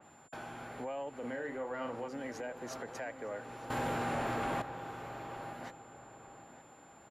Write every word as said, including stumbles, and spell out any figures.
Well, the merry-go-round wasn't exactly spectacular.